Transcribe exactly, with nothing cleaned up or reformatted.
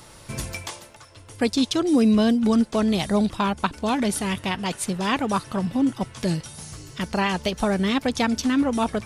ប្រជាជន មួយម៉ឺនបួនពាន់ នាក់រងផលប៉ះពាល់ដោយសារការដាច់សេវារបស់ក្រុមហ៊ុន Optus អត្រាអតិផរណាប្រចាំឆ្នាំរបស់ប្រ